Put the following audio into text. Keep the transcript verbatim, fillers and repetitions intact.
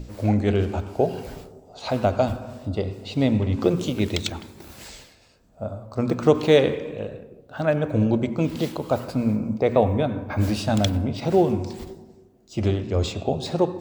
공교를 받고 살다가 이제 시냇물이 끊기게 되죠. 어, 그런데 그렇게 하나님의 공급이 끊길 것 같은 때가 오면 반드시 하나님이 새로운 길을 여시고 새롭게